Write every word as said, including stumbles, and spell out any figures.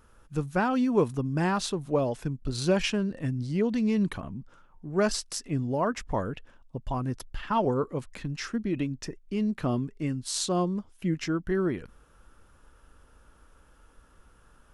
The value of the mass of wealth in possession and yielding income rests in large part upon its power of contributing to income in some future period.